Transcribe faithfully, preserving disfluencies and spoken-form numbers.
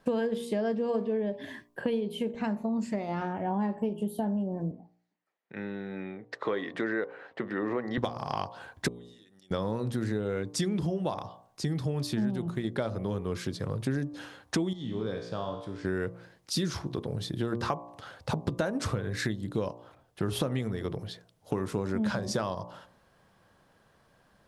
说学了之后就是可以去看风水啊，然后还可以去算命什么的。嗯，可以，就是就比如说你把周易你能就是精通吧。精通其实就可以干很多很多事情了，嗯、就是周易有点像就是基础的东西，就是它它不单纯是一个就是算命的一个东西，或者说是看相，